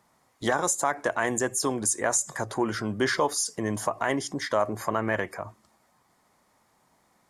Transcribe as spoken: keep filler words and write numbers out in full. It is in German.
Jahrestag der Einsetzung des ersten katholischen Bischofs in den Vereinigten Staaten von Amerika.